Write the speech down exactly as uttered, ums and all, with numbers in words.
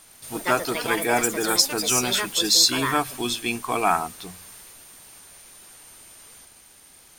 Votato tre gare della stagione successiva, fu svincolato.